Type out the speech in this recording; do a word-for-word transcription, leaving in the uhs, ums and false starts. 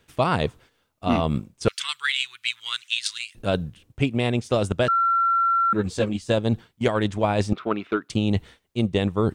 five. Um, hmm. So Tom Brady would be one easily. Uh, Peyton Manning still has the best one hundred seventy-seven yardage wise in twenty thirteen in Denver.